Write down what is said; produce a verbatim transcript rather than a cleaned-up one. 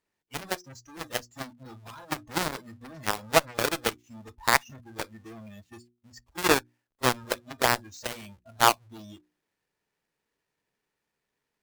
interesting stories as to, you know, why you're doing what you're doing now and what motivates you, the passion for what you're doing. And it's just, it's clear from what you guys are saying about the